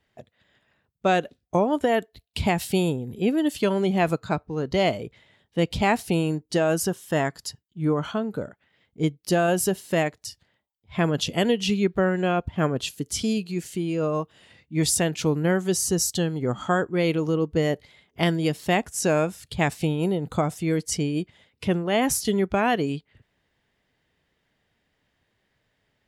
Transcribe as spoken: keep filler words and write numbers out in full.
But all that caffeine, even if you only have a couple a day, the caffeine does affect your hunger. It does affect how much energy you burn up, how much fatigue you feel, your central nervous system, your heart rate a little bit, and the effects of caffeine in coffee or tea can last in your body